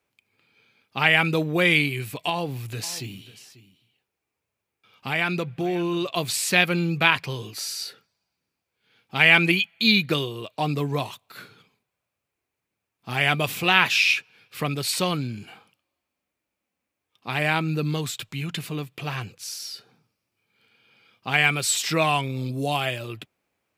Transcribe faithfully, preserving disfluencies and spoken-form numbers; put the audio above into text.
I am the wave of the sea. I am the bull of seven battles. I am the eagle on the rock. I am a flash from the sun. I am the most beautiful of plants. I am a strong, wild